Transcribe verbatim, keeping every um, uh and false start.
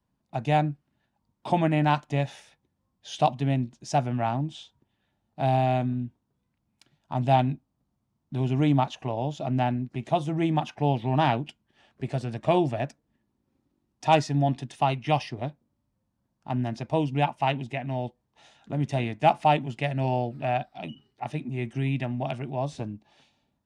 again, coming in active, stopped him in seven rounds. Um, and then there was a rematch clause. And then because the rematch clause run out, because of the COVID, Tyson wanted to fight Joshua. And then supposedly that fight was getting all... Let me tell you, that fight was getting all... Uh, I think they agreed on whatever it was. And